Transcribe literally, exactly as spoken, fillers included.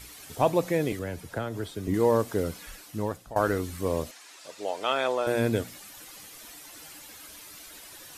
Republican. He ran for Congress in New York, uh, north part of, uh, of Long Island.